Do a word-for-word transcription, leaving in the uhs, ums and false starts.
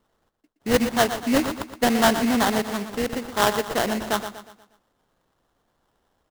Jedenfalls nicht, wenn man ihnen eine konkrete Frage zu einem Sachverhalt